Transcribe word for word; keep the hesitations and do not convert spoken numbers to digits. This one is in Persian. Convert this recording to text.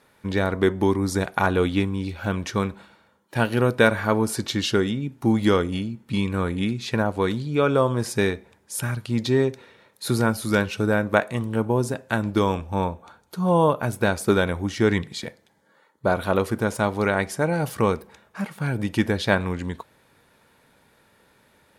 منجر به بروز علایمی همچون تغییرات در حواس چشایی، بویایی، بینایی، شنوایی یا لامسه، سرگیجه، سوزن سوزن شدن و انقباض اندام‌ها تا از دست دادن هوشیاری میشه. برخلاف تصور اکثر افراد، هر فردی که تشنج میکنه